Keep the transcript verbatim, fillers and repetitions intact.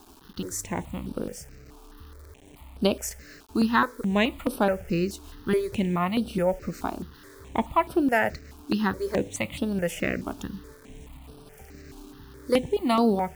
staff members. Next, we have My Profile page where you can manage your profile. Apart from that, we have the Help section and the Share button. Let me now walk